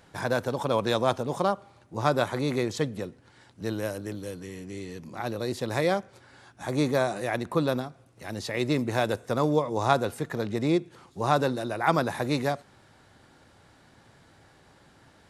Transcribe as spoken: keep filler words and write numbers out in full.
الاتحادات الأخرى والرياضات الأخرى، وهذا حقيقة يسجل لمعالي رئيس الهيئة. حقيقة يعني كلنا يعني سعيدين بهذا التنوع وهذا الفكر الجديد وهذا العمل. حقيقة